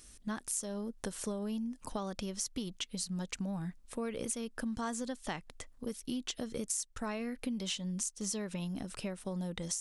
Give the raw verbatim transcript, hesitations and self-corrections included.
Not so, the flowing quality of speech is much more, for it is a composite effect, with each of its prior conditions deserving of careful notice.